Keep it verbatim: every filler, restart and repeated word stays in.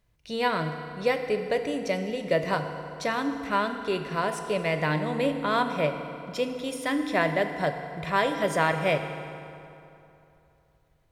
किआंग या तिब्बती जंगली गधा चांगथांग के घास के मैदानों में आम है, जिनकी संख्या लगभग ढाई हजार है।